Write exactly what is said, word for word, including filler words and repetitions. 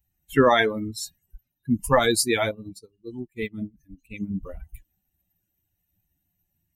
Faroe Islands comprise the islands of Little Cayman and Cayman Brac.